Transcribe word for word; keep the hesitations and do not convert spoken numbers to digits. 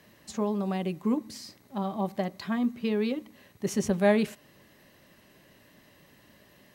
pastoral nomadic groups uh, of that time period. This is a very